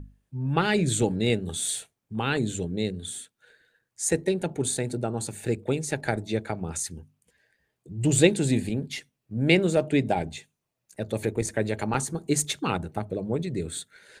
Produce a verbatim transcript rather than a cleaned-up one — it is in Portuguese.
Mais ou menos, mais ou menos, setenta por cento da nossa frequência cardíaca máxima. duzentos e vinte menos a tua idade. É a tua frequência cardíaca máxima estimada, tá? Pelo amor de Deus.